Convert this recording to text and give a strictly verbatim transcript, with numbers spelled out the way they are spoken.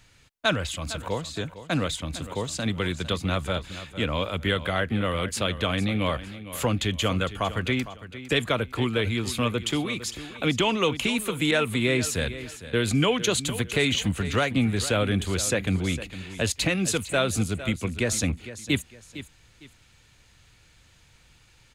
And restaurants, of course, yeah. And restaurants, of course. Anybody that doesn't have, a, you know, a beer garden or outside dining or frontage on their property, they've got to cool their heels for another two weeks. I mean, Donal O'Keefe of the L V A said, there is no justification for dragging this out into a second week, as tens of thousands of people guessing if...